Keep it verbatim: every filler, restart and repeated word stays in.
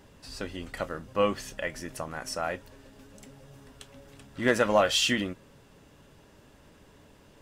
so he can cover both exits on that side. You guys have a lot of shooting.